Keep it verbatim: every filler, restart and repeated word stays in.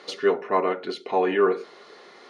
industrial product is polyurethane.